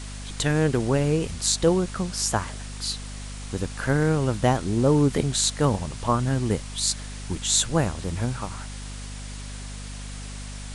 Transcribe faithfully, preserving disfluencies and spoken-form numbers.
He turned away in stoical silence, with a curl of that loathing scorn upon her lips which swelled in her heart.